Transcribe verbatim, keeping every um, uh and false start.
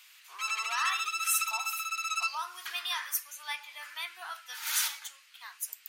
Ryan Scott, along with many others, was elected a member of the Presidential Council.